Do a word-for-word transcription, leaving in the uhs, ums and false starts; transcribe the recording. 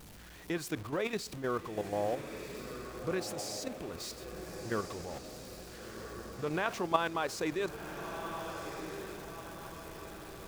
It is the greatest miracle of all, but it's the simplest miracle of all. The natural mind might say this: